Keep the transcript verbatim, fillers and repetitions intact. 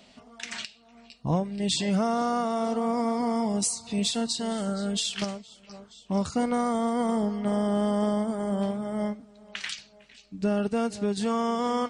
آم میشی هر روز پیش چشمم، آخه نم نم دردت به جان